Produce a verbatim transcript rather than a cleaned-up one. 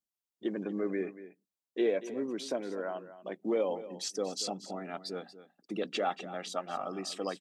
even the movie, yeah, if the movie was centered around like Will, you still at some point have to to get Jack in there somehow, at least for like